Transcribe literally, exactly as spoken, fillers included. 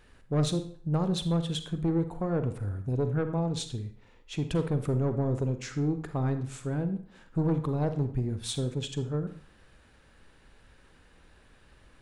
Was it not as much as could be required of her that in her modesty she took him for no more than a true, kind friend who would gladly be of service to her?